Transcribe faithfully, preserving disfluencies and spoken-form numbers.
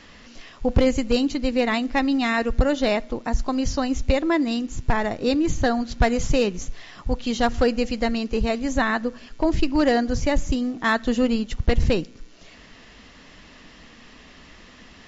O presidente deverá encaminhar o projeto às comissões permanentes para emissão dos pareceres, o que já foi devidamente realizado, configurando-se assim ato jurídico perfeito.